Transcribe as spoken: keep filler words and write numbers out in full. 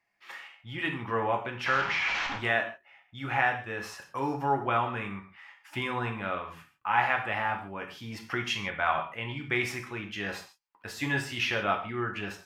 You didn't grow up in church, yet you had this overwhelming feeling of, I have to have what he's preaching about. And you basically just, as soon as he showed up, you were just